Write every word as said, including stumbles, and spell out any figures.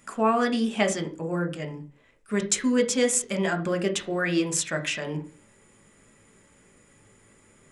Quality has an organ, gratuitous and obligatory instruction.